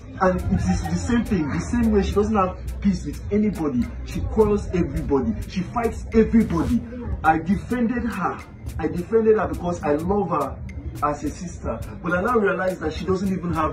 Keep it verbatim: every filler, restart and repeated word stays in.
And it is the same thing, the same way she doesn't have peace with anybody. She quarrels everybody. She fights everybody. I defended her. I defended her because I love her as a sister. But I now realize that she doesn't even have